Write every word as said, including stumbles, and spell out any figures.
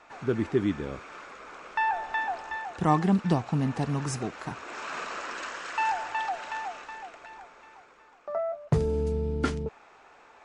Da bih te video. Program dokumentarnog zvuka.